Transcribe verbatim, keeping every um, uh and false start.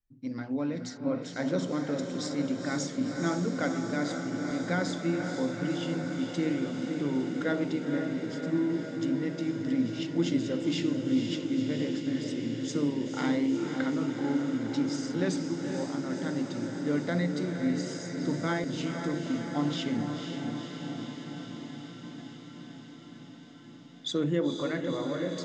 in my wallet, but I just want us to see the gas fee. Now look at the gas fee. The gas fee for bridging Ethereum to Gravity Members through the native bridge, which is the official bridge, is very expensive. So I cannot go with this. Let's look for an alternative. The alternative is to buy G token on chain. So here we connect our wallet.